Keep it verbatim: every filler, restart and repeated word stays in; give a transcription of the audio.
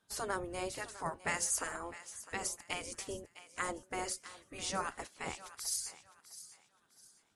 Also nominated for Best Sound, Best Editing, and Best Visual Effects.